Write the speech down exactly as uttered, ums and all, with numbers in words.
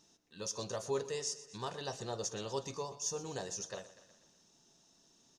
Los contrafuertes, más relacionados con el gótico, son una de sus características.